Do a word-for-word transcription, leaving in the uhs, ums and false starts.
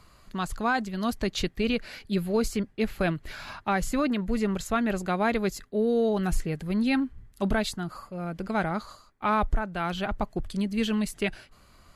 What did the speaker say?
Москва, девяносто четыре и восемь эф эм. Сегодня будем с вами разговаривать о наследовании, о брачных договорах, о продаже, о покупке недвижимости.